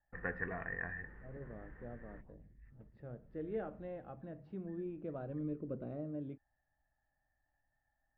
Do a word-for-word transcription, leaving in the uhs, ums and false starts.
पता चला आया है। अरे वाह, क्या बात है। अच्छा चलिए, आपने आपने अच्छी मूवी के बारे में मेरे को बताया है, मैं लिख